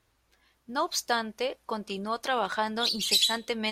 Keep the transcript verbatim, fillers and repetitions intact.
No obstante, continuó trabajando incesantemente.